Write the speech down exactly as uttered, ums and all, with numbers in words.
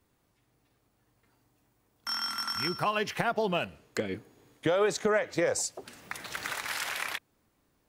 New College Cappelman. Go. Go is correct, yes.